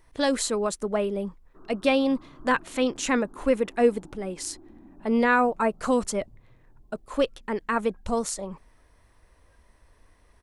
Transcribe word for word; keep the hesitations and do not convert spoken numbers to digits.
Closer was the wailing. Again, that faint tremor quivered over the place. And now I caught it, a quick and avid pulsing.